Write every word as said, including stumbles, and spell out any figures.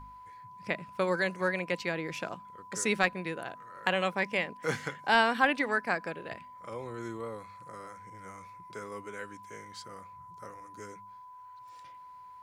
Okay, but we're gonna we're gonna get you out of your shell. Okay. We'll see if I can do that. Right. I don't know if I can. uh, how did your workout go today? I went really well. Uh, you know, did a little bit of everything, so I thought it went good.